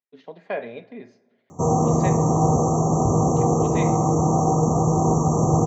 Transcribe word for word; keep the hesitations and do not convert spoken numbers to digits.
Estão diferentes? Você tipo, vocês